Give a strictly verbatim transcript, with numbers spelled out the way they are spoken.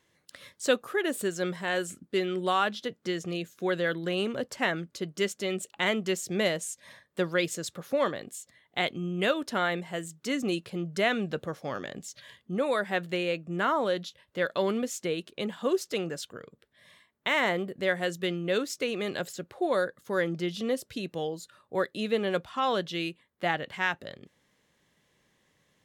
So criticism has been lodged at Disney for their lame attempt to distance and dismiss the racist performance. At no time has Disney condemned the performance, nor have they acknowledged their own mistake in hosting this group. And there has been no statement of support for Indigenous peoples or even an apology that it happened.